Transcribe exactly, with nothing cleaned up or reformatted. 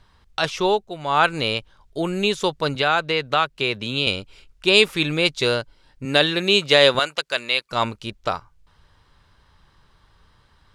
अशोक कुमार ने उन्नी सौ पंजाह् दे द्हाके दियें केईं फिल्में च नलिनी जयवंत कन्नै कम्म कीता।